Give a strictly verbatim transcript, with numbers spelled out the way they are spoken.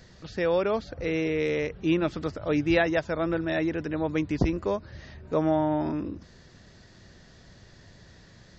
doce oros eh, y nosotros hoy día ya cerrando el medallero tenemos veinticinco como...